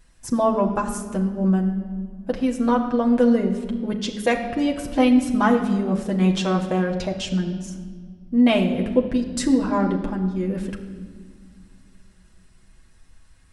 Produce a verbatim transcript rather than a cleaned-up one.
is more robust than woman, but he is not longer lived, which exactly explains my view of the nature of their attachments. Nay, it would be too hard upon you if it